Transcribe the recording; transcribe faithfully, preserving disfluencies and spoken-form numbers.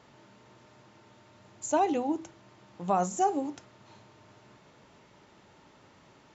салют вас зовут